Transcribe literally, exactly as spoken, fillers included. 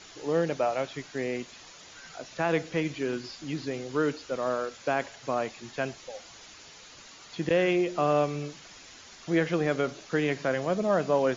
learn about how to create uh, static pages using roots that are backed by Contentful. Today, um, we actually have a pretty exciting webinar, as always.